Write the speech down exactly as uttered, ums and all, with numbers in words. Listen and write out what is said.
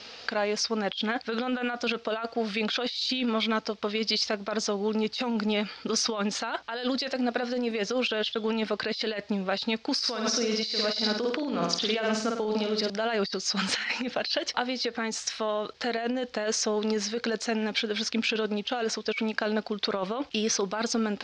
kraje słoneczne. Wygląda na to, że Polaków w większości, można to powiedzieć tak bardzo ogólnie, ciągnie do słońca, ale ludzie tak naprawdę nie wiedzą, że szczególnie w okresie letnim właśnie ku słońcu jedzie się właśnie na tą północ, czyli jadąc na południe ludzie oddalają się od słońca, nie patrzeć. A wiecie Państwo, tereny te są niezwykle cenne przede wszystkim przyrodniczo, ale są też unikalne kulturowo i są bardzo mentalne.